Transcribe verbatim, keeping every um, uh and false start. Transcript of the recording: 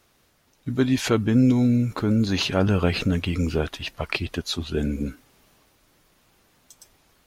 Über die Verbindung können sich alle Rechner gegenseitig Pakete zusenden.